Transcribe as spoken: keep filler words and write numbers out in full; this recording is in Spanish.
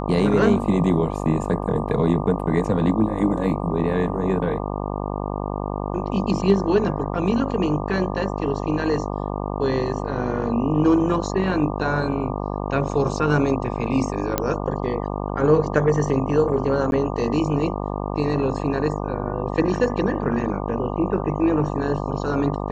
Y ahí veré ¿verdad? Infinity War, sí, exactamente. Hoy encuentro que esa película es una que podría ver una y otra vez. Y, y sí es buena, porque a mí lo que me encanta es que los finales, pues, uh, no, no sean tan, tan forzadamente felices, ¿verdad? Porque algo que tal vez he sentido últimamente Disney tiene los finales uh, felices, que no hay problema, pero siento que tiene los finales forzadamente